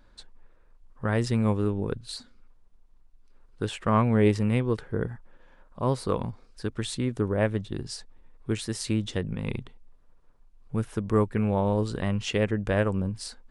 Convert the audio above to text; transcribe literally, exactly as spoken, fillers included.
rising over the woods. The strong rays enabled her also to perceive the ravages which the siege had made. With the broken walls and shattered battlements